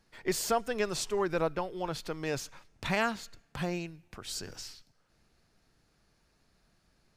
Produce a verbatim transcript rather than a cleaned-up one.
It's something in the story that I don't want us to miss. Past pain persists.